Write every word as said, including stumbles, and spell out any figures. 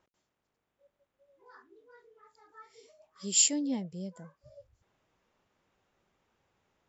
еще не обедал